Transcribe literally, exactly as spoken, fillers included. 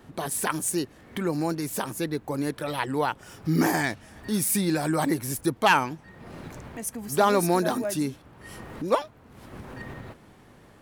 pas censé, tout le monde est censé de connaître la loi. Mais ici, la loi n'existe pas. Hein. Est-ce que vous savez dans le monde entier. Non.